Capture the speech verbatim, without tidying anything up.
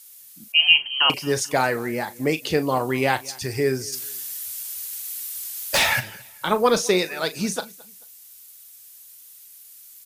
make this guy react, make Kinlaw react to his. I don't want to say it like he's not.